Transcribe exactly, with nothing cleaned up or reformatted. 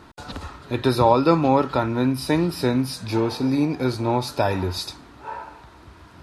It is all the more convincing since Jocelyn is no stylist.